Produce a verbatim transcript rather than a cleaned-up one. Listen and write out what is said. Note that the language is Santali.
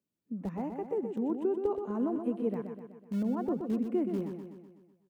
ᱫᱟᱭᱟ ᱠᱟᱛᱮ ᱡᱳᱨ ᱡᱳᱨ ᱫᱚ ᱟᱞᱚᱢ ᱮᱜᱮᱨᱟ, ᱱᱚᱣᱟ ᱫᱚ ᱦᱤᱨᱠᱟᱹ ᱜᱮᱭᱟ ᱾